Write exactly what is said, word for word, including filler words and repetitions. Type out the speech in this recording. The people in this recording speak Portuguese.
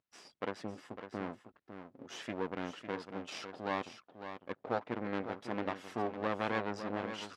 Parece um foguetão. Os filabrancos parecem um chocolate. A qualquer momento vai começar a mandar fogo, leva aredas enormes de